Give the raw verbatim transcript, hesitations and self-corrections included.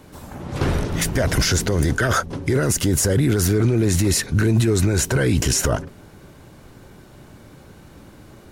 В пятом-шестом веках иранские цари развернули здесь грандиозное строительство.